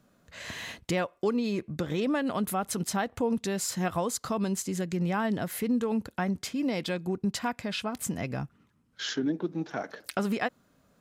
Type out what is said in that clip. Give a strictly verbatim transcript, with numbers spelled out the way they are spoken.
der Uni Bremen und war zum Zeitpunkt des Herauskommens dieser genialen Erfindung ein Teenager. Guten Tag, Herr Schwarzenegger. Schönen guten Tag. Also wie alt